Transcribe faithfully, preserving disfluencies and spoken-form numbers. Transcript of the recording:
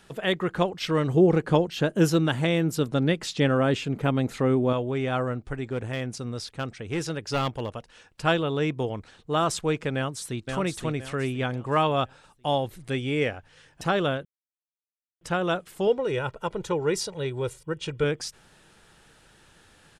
If agriculture and horticulture is in the hands of the next generation coming through, well, we are in pretty good hands in this country. Here's an example of it. Taylor Leaborn last week announced the twenty twenty-three Young Grower of the Year. Taylor, Taylor, formerly up, up until recently with Richard Burke's